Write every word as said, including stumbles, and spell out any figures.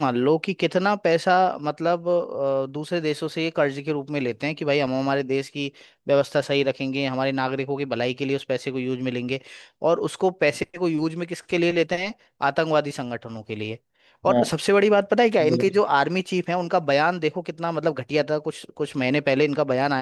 मान लो कि कितना पैसा मतलब अ, दूसरे देशों से ये कर्ज के रूप में लेते हैं कि भाई हम हमारे देश की व्यवस्था सही रखेंगे, हमारे नागरिकों की भलाई के लिए उस पैसे को यूज में लेंगे। और उसको पैसे को यूज में किसके लिए लेते हैं? आतंकवादी संगठनों के लिए। और हाँ सबसे बड़ी बात पता है क्या, इनके जो आर्मी चीफ हैं उनका बयान देखो कितना मतलब घटिया था। कुछ कुछ महीने पहले इनका बयान